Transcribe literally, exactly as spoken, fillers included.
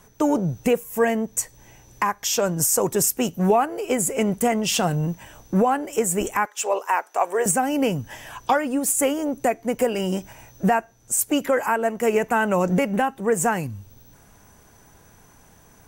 two different actions, so to speak. One is intention, one is the actual act of resigning. Are you saying technically that Speaker Alan Cayetano did not resign?